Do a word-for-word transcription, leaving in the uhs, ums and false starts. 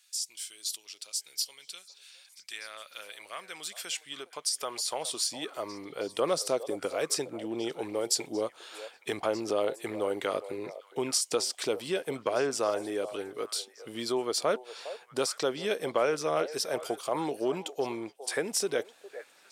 für historische Tasteninstrumente, der äh, im Rahmen der Musikfestspiele Potsdam Sanssouci am äh, Donnerstag, den dreizehnten Juni um neunzehn Uhr im Palmensaal im Neuengarten uns das Klavier im Ballsaal näher bringen wird. Wieso, weshalb? Das Klavier im Ballsaal ist ein Programm rund um Tänze der